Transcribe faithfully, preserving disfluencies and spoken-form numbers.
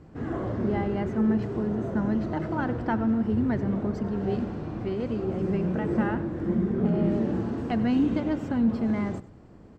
E aí essa é uma exposição. Eles até falaram que estava no Rio, mas eu não consegui ver, ver e aí veio pra cá. É, é bem interessante, né?